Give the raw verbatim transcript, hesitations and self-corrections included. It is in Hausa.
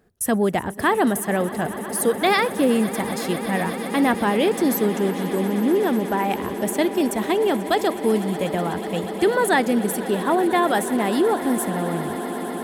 Saboda a kare masarautar, sau ɗaya ake yin ta a shekara. Ana faretin sojoji domin nuna mubaya'a ga sarkin ta hanyar baje koli da dawakai. Duk mazajen da suke hawan daba suna yi wa kansu rawani.